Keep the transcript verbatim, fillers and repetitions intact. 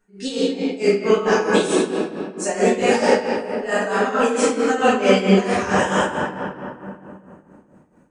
Y el protagonista, o sea, literal, la trama viene siendo una tormenta.